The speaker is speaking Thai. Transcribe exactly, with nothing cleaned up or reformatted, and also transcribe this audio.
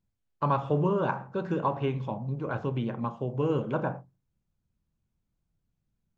เอามา cover อ่ะก็คือเอาเพลงของยูอาโซบีอ่ะมา cover แล้วแบบ